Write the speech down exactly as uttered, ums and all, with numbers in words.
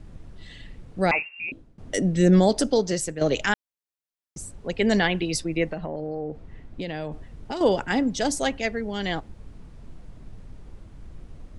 Right. The multiple disability. I, like in the nineties, we did the whole, you know, oh, I'm just like everyone else.